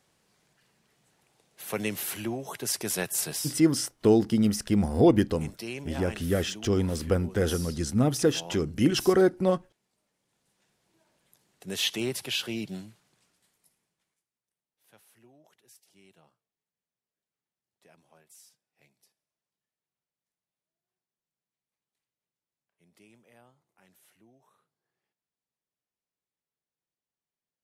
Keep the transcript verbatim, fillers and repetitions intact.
Цим з толкінівським гобітом, як я щойно збентежено дізнався, що більш коректно